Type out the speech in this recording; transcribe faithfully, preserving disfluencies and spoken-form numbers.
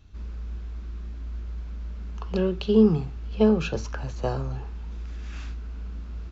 другими я уже сказала